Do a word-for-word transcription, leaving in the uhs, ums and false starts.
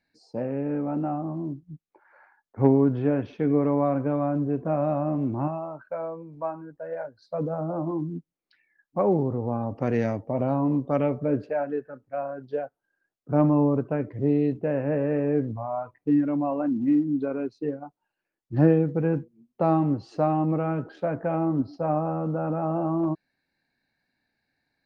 Sevanam Pujyasya Guru Varga Vanjitam Mahakam Vanvitayak Sadam Paurva Parya Param Paraprachalita Praja Pramurta Krite Bhakti Ramala Ninjarasya Nepritam Samrakshakam Sadaram.